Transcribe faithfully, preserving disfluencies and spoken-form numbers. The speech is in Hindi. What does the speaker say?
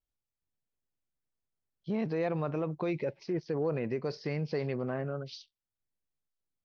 ये तो यार मतलब कोई अच्छी से वो नहीं थी, कोई सीन सही नहीं बनाया इन्होंने।